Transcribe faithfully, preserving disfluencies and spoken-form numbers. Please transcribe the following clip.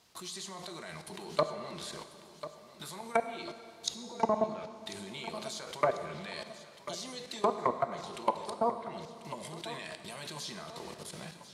くしてしまったぐらいのことだと思うんですよ。でそのぐらい深刻なもんだっていうふうに私は捉えてるんで、いじめっていうわけわかんない言葉をもう本当にねやめてほしいなと思いますよね。